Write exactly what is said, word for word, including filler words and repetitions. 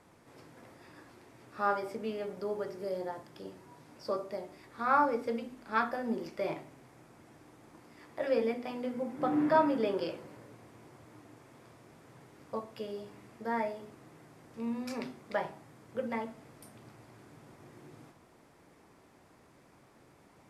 हाँ वैसे भी अब दो बज गए रात के, सोते हैं। हाँ वैसे भी हाँ कल मिलते हैं। अरे वैलेंटाइन डे को पक्का मिलेंगे। Okay bye bye, good night.